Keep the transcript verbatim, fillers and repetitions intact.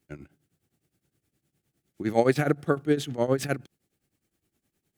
We've always had a purpose. We've always had a